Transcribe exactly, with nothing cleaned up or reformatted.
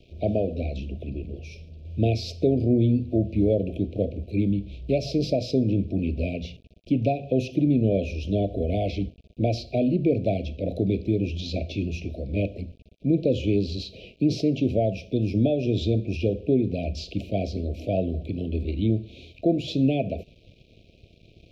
a maldade do criminoso. Mas tão ruim ou pior do que o próprio crime é a sensação de impunidade que dá aos criminosos não a coragem, mas a liberdade para cometer os desatinos que cometem, muitas vezes incentivados pelos maus exemplos de autoridades que fazem ou falam o que não deveriam, como se nada